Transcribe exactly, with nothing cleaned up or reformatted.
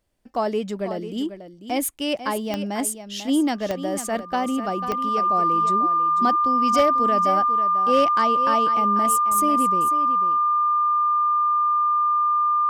ಕಾಲೇಜುಗಳಲ್ಲಿ ಎಸ್‌ಕೆಐಎಂಎಸ್ ಶ್ರೀನಗರದ ಸರ್ಕಾರಿ ವೈದ್ಯಕೀಯ ಕಾಲೇಜು ಮತ್ತು ವಿಜಯಪುರದ ಎಐಐಎಂಎಸ್ ಸೇರಿವೆ.